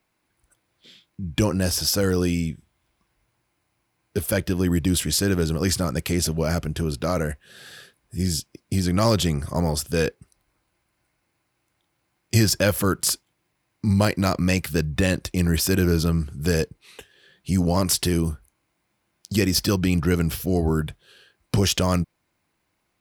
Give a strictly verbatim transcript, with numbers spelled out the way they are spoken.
don't necessarily effectively reduce recidivism, at least not in the case of what happened to his daughter. He's he's acknowledging almost that his efforts might not make the dent in recidivism that he wants to, yet he's still being driven forward, pushed on